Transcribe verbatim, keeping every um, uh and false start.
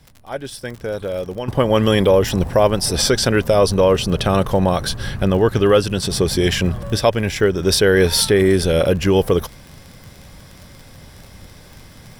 I just think that uh, the one point one million dollars from the province, the six hundred thousand dollars from the town of Comox, and the work of the Residents Association is helping ensure that this area stays uh, a jewel for the